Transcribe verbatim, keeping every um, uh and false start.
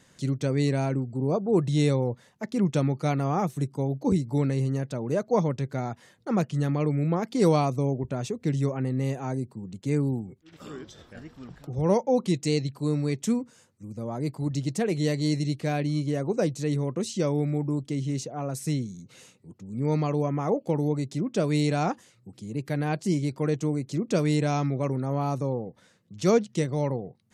kiruta wira rungu rwa bodi ĩyo akiruta mukana wa Africa ukuhingwo na ihenya ta uria kwahoteka na makinya marumu ma kiwatho gutacukirio anene a gikundi kiu. Uhoro ukite thiku imwe tu thutha wa gikundi gitari gia githirikari gia guthaitira ihoto cia umundu K H R C utunywo marua ma gukorwo gikiruta wira ukirikana ati gikoretwo gikiruta wira mugaru na watho. George Kegoro